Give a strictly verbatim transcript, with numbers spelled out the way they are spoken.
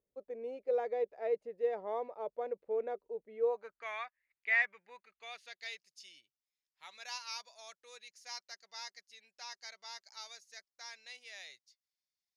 बहुत नीक लगैत अछि जे हम अपन फोनक उपयोग कऽ कैब बुक कऽ सकैत छी। हमरा आब ऑटो रिक्शा तकबाक चिंता करबाक आवश्यकता नहि अछि।